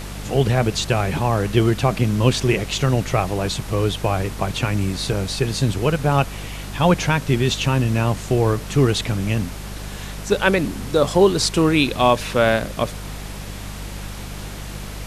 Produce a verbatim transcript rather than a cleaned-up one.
Old habits die hard. They were talking mostly external travel, I suppose, by, by Chinese uh, citizens. What about how attractive is China now for tourists coming in? So, I mean, the whole story of, uh, of